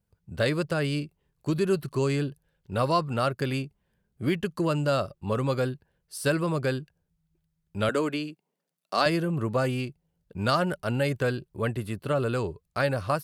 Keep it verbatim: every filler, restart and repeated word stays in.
దైవతాయి, కుదిరుధ్ కోయిల్, నవాబ్ నార్కలి, వీட்டுக்கு வந்த మరుమగల్, సెల్వమగల్, నడోడి, ఆయిరం రూబాయి, నాన్ అన్నయితల్ వంటి చిత్రాలలో ఆయన హాస్య